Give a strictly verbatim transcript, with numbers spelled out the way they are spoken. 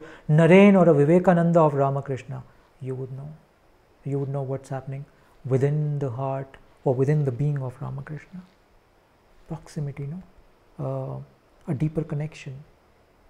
Naren or a Vivekananda of Ramakrishna, you would know. You would know what's happening within the heart or within the being of Ramakrishna. Proximity, no? Uh, a deeper connection.